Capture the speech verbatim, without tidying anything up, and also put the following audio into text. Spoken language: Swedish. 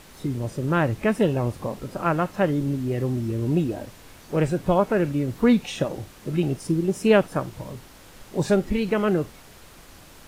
synas och märkas i landskapet. Så alla tar i mer och mer och mer. Och resultatet det blir en freakshow. Det blir inget civiliserat samtal. Och sen triggar man upp